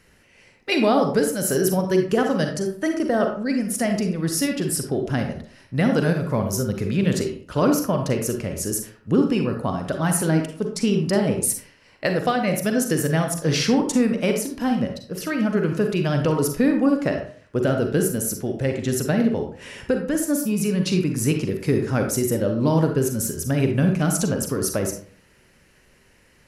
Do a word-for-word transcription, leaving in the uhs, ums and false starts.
Meanwhile, businesses want the government to think about reinstating the resurgence support payment. Now that Omicron is in the community, close contacts of cases will be required to isolate for ten days. And the Finance Minister's announced a short-term absent payment of three hundred fifty-nine dollars per worker, with other business support packages available. But Business New Zealand Chief Executive Kirk Hope says that a lot of businesses may have no customers for a space